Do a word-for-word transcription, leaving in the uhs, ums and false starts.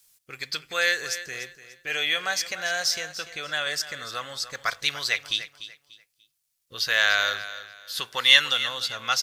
Porque tú puedes, este, pero yo más que nada siento que una vez que nos vamos, que partimos de aquí, o sea, suponiendo, ¿no? O sea, más